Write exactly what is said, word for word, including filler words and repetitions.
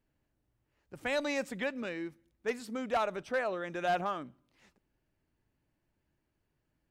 The family, it's a good move. They just moved out of a trailer into that home.